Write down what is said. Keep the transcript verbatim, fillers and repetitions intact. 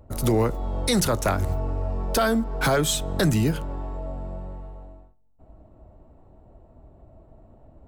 door Intratuin. Tuin, huis en dier.